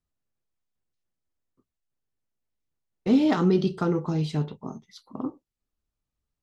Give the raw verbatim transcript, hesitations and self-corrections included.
えー、アメリカの会社とかですか？